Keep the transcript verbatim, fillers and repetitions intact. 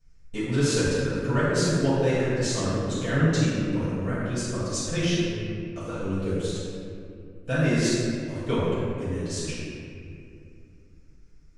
It was asserted that the correctness of what they had decided was guaranteed by the miraculous participation of the Holy Ghost, that is, of God, in their decision.